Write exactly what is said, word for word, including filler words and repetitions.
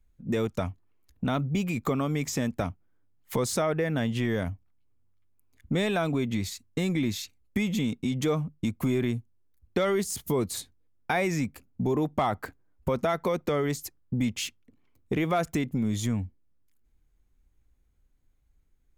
Delta na big economic center for southern Nigeria. Main languages: English, Pidgin, Ijaw, Ikwere. Tourist spots: Isaac Boro Park, Port Harcourt Tourist Beach, Rivers State Museum.